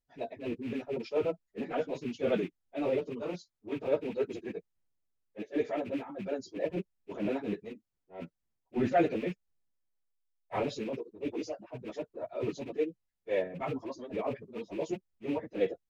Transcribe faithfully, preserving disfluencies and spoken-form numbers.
احنا احنا الاثنين بينا حاجه مشتركه ان احنا عرفنا اصل المشكله بدري، انا غيرت المدرس وانت غيرت مدرس مذاكرتك. فلذلك فعلا ده اللي عمل بالانس في الاخر وخلانا احنا الاثنين نعدي. وبالفعل كملت على نفس المنطقه كويسه لحد ما خدت اول صدمه تاني. بعد ما خلصنا منهج العربي احنا كنا بنخلصه يوم واحد ثلاثة